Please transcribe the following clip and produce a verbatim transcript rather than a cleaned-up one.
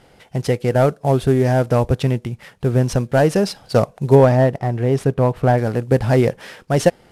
and check it out. Also, you have the opportunity to win some prizes, so go ahead and raise the talk flag a little bit higher. My